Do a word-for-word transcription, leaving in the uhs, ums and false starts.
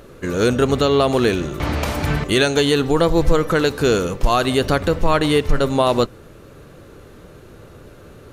இன்று முதல் அமுலில். இலங்கையில் உணவுப் பொருட்களுக்கு பாரிய தட்டுப்பாடு ஏற்படும் ஆபத்து.